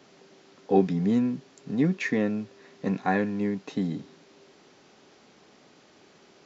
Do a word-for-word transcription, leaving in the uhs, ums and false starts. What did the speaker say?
Obimin Nutren and Ionil T